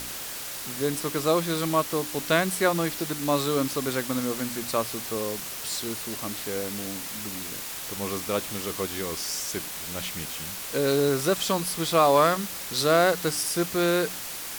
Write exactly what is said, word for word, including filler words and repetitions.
Więc okazało się, że ma to potencjał, no i wtedy marzyłem sobie, że jak będę miał więcej czasu, to przysłucham się mu bliżej. To może zdradźmy, że chodzi o syp na śmieci. Yy, zewsząd słyszałem, że te sypy